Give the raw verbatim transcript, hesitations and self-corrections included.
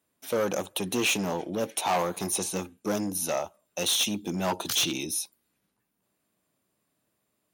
One-third of traditional Liptauer consists of Brinza, a sheep milk cheese.